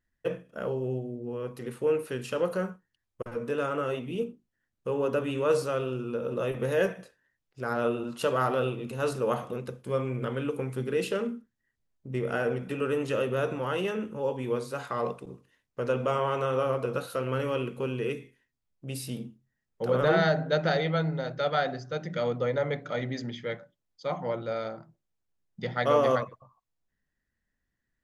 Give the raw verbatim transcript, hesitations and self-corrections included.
او تليفون في الشبكة، بديلها انا اي بي. هو ده بيوزع ال- الايبيهات اللي على الشبكة على الجهاز لوحده. انت بتبقى بنعمل له كونفيجريشن، بيبقى مديله رينج ايباد معين، هو بيوزعها على طول، بدل بقى ما انا اقعد ادخل مانيوال لكل ايه بي سي. هو ده تمام. ده تقريبا تبع الاستاتيك او الدايناميك اي بيز، مش فاكر صح ولا؟ دي حاجة ودي اه حاجة.